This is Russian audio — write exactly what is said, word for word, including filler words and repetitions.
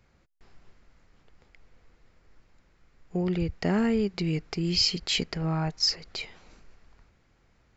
улетай две тысячи двадцать